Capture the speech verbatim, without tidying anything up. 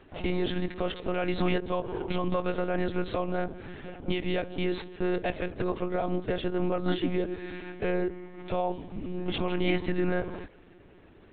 I jeżeli ktoś, kto realizuje to rządowe zadanie zlecone, nie wie, jaki jest efekt tego programu, to ja się temu bardzo dziwię. To być może nie jest jedyne